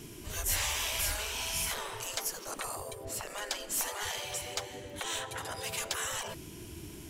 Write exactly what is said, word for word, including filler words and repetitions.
E to the O. Say my name, say my name. I'ma make it mine.